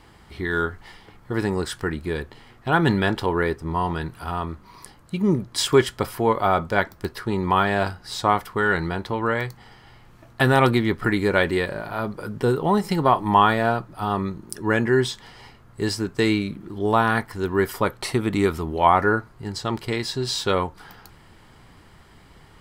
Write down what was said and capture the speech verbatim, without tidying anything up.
here. Everything looks pretty good. And I'm in Mental Ray at the moment. Um, you can switch before uh, back between Maya software and Mental Ray, and that'll give you a pretty good idea. Uh, the only thing about Maya um, renders is that they lack the reflectivity of the water in some cases. So